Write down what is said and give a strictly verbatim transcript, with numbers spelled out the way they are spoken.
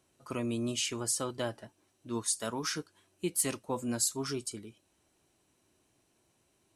кроме нищего солдата, двух старушек и церковнослужителей.